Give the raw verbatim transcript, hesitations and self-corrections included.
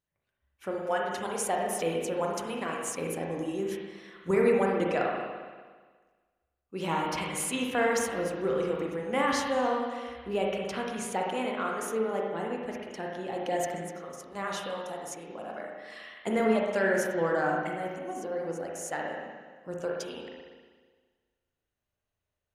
from one to twenty-seven states, or one to twenty-nine states, I believe, where we wanted to go. We had Tennessee first. I was really hoping for Nashville. We had Kentucky second, and honestly, we're like, why do we put Kentucky? I guess because it's close to Nashville, Tennessee, whatever. And then we had third as Florida, and I think Missouri was like seven or thirteen.